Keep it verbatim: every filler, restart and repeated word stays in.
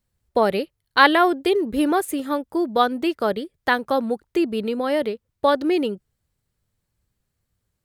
ପରେ ଆଲାଉଦ୍ଦିନ୍ ଭୀମସିଂହଙ୍କୁ ବନ୍ଦୀ କରି ତାଙ୍କ ମୁକ୍ତି ବିନିମୟରେ ପଦ୍ମିନୀ